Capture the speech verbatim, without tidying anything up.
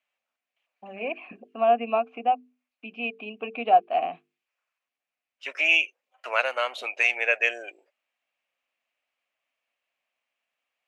अरे तुम्हारा दिमाग सीधा पीजी एटीन पर क्यों जाता है? क्योंकि तुम्हारा नाम सुनते ही मेरा दिल